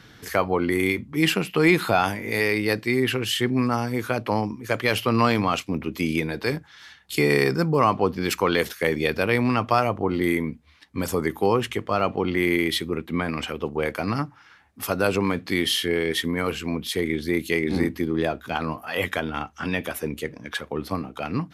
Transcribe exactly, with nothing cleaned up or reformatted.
Πολύ. Ίσως το είχα, ε, γιατί ίσως ήμουνα, είχα, το, είχα πιάσει το νόημα, ας πούμε, του τι γίνεται και δεν μπορώ να πω ότι δυσκολεύτηκα ιδιαίτερα. Ήμουνα πάρα πολύ μεθοδικός και πάρα πολύ συγκροτημένος σε αυτό που έκανα. Φαντάζομαι τις ε, σημειώσεις μου τις έχεις δει και έχεις mm. δει τι δουλειά κάνω, έκανα ανέκαθεν και εξακολουθώ να κάνω.